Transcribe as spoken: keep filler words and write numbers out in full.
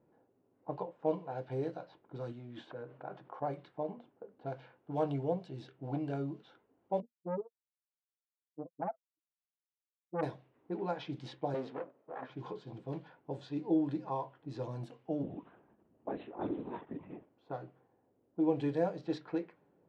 I've got FontLab here, that's because I use uh, that to create fonts, but uh, the one you want is Windows Font. Now, it will actually display actually what's in the font. Obviously, all the Arc designs, all basically overlap in here. So, what we want to do now is just click